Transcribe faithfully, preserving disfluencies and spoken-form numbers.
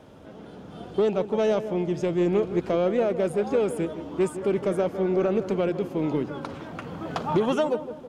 wenda kuba yafunga ivyo bintu bikaba bihagaze byose resitora ikazafungura n'utubare dufunguye bivuze ngo